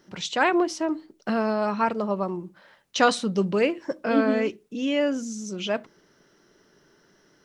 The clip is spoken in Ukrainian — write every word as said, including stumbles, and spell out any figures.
прощаємося. Гарного вам часу доби. Mm-hmm. І вже